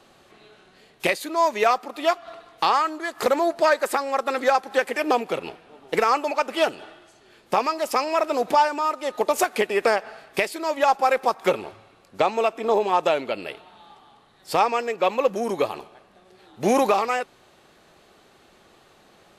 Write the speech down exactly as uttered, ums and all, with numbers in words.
Casino ව්‍යාපෘතියක් ආණ්ඩුවේ ක්‍රම උපායක සංවර්ධන ව්‍යාපෘතියක් හැටියට නම් කරනවා. ඒක ආණ්ඩුව මොකද්ද කියන්නේ? තමන්ගේ සංවර්ධන උපාය මාර්ගයේ කොටසක් හැටියට කැසිනෝ ව්‍යාපාරය පත් කරනවා. ගම්වලත් ඉන්න ඔහොම ආදායම් ගන්නයි. සාමාන්‍යයෙන් ගම්වල බූරු ගහනවා. බූරු ගහන අය